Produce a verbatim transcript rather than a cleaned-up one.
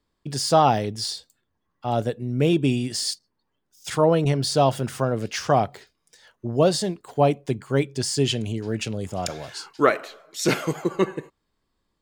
he decides uh, that maybe throwing himself in front of a truck wasn't quite the great decision he originally thought it was. Right. So